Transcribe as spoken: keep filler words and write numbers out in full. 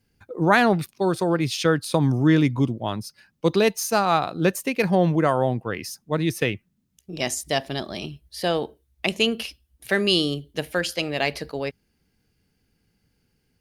Ryan, of course, already shared some really good ones, but let's uh, let's take it home with our own Grace. What do you say? Yes, definitely. So I think for me, the first thing that I took away